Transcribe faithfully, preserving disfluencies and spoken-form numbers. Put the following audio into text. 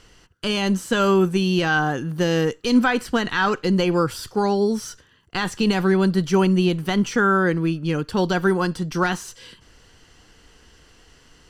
And so the uh, the invites went out, and they were scrolls asking everyone to join the adventure. And we, you know, told everyone to dress